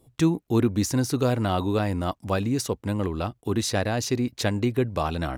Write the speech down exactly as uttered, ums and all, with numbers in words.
To ഒരു ബിസിനസുകാരനാകുക എന്ന വലിയ സ്വപ്നങ്ങളുള്ള ഒരു ശരാശരി ചണ്ഡീഗഢ് ബാലനാണ്.